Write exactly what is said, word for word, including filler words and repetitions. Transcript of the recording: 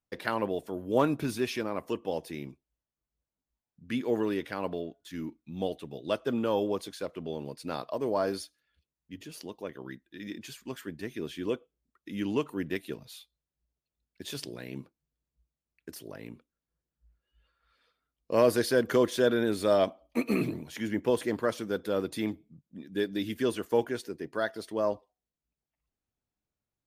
accountable for one position on a football team, be overly accountable to multiple. Let them know what's acceptable and what's not. Otherwise, you just look like a re- it just looks ridiculous. You look you look ridiculous. It's just lame. It's lame. Well, as I said, Coach said in his uh, excuse me post-game presser that uh, the team that he feels they're focused, that they practiced well.